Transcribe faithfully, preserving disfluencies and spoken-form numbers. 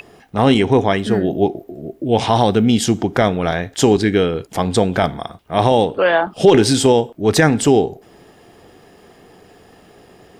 然后也会怀疑说我、嗯、我我我好好的秘书不干，我来做这个房仲干嘛？然后对啊，或者是说我这样做